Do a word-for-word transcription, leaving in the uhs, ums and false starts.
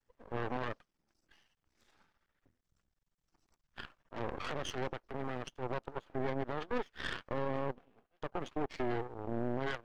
Вот. Хорошо, я так понимаю, что вопросов я не дождусь. В таком случае, наверное,